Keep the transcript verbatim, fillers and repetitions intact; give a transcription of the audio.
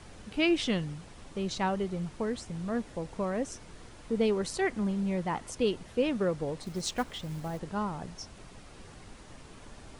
Vacation! They shouted in hoarse and mirthful chorus, for they were certainly near that state favorable to destruction by the gods.